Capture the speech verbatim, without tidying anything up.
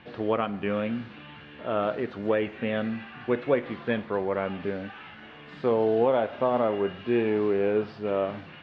to what I'm doing. Uh, it's way thin. It's way too thin for what I'm doing. So what I thought I would do is uh,